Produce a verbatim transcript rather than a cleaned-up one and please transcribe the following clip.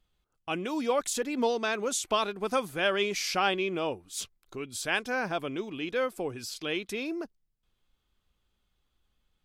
A New York City mole man was spotted with a very shiny nose. Could Santa have a new leader for his sleigh team?